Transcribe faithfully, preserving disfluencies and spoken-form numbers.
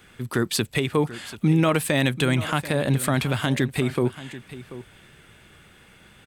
groups of people. I'm not a fan of doing haka in front of a hundred people.